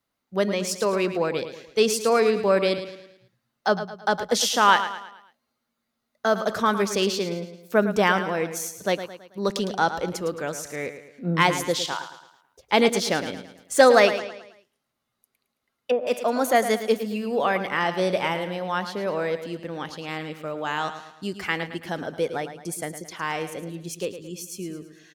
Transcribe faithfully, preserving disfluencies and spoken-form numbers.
when, when they storyboarded. Storyboarded. They storyboarded a, a, a shot of a conversation from downwards, like looking up into a girl's skirt mm-hmm. as the shot. And it's a shonen. So like, it, it's almost as if if you are an avid anime watcher, or if you've been watching anime for a while, you kind of become a bit like desensitized, and you just get used to